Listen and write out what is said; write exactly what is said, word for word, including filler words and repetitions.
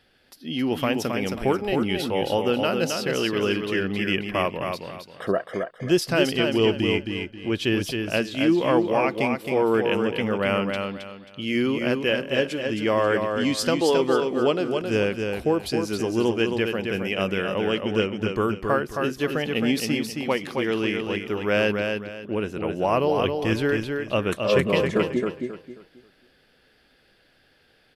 you will find you will something, find important, something important and useful, and useful although, although not necessarily, not necessarily related, related to your immediate, immediate problems. problems. Correct, correct. correct. This time, this time it, will, it be, will be, which is, which is as you, as you are walking, walking forward and looking, and looking around, around you, you at the at edge, edge of the yard, of the yard you, stumble you stumble over one of, one of the, the corpses, corpses is a little bit different than the other. Like the, the bird part is different, and you see quite clearly like the red, what is it, a wattle, a gizzard of a chicken?